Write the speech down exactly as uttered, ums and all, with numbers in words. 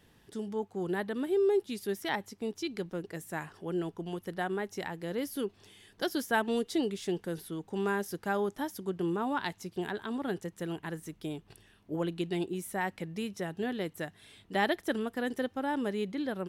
tun boko na da mahimmanci sosai a cikin ci gaban ƙasa, wannan kuma wata dama ce a gare su ta su samu cin gishin kansu kuma su kawo tasu gudunmawa a cikin al'amuran tattalin arziki. Uwar gidan Isa Khadija Nolet, daraktar makarantar firamare Dillar